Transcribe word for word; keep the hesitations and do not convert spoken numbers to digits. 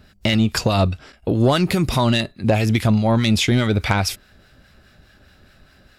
any club. One component that has become more mainstream over the past